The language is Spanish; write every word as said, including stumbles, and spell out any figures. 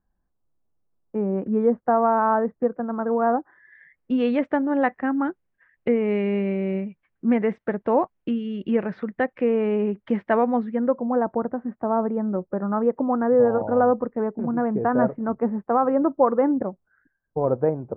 eh, y ella estaba despierta en la madrugada y ella estando en la cama eh, me despertó y, y resulta que, que estábamos viendo cómo la puerta se estaba abriendo, pero no había como nadie del otro No, lado porque había como una qué ventana, ter- sino que se estaba abriendo por dentro. por dentro.